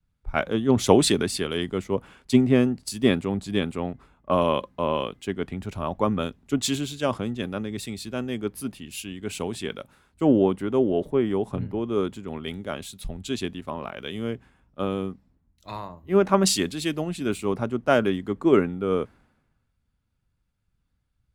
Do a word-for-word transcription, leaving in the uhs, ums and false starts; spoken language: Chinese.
排用手写的写了一个说今天几点钟几点钟。呃呃，这个停车场要关门，就其实是这样很简单的一个信息，但那个字体是一个手写的。就我觉得我会有很多的这种灵感是从这些地方来的，因为呃啊，因为他们写这些东西的时候，他就带了一个个人的